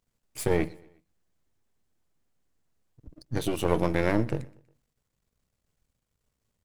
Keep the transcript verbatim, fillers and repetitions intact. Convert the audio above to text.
Sí, es un solo continente.